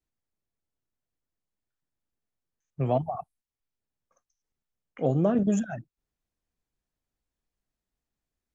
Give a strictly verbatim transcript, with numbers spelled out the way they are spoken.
Valla onlar güzel.